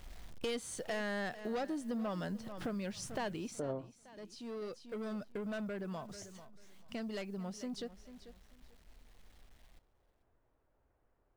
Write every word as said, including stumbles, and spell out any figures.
is uh, what is the moment from your studies oh. that you rem remember the most? Can be like the most interesting.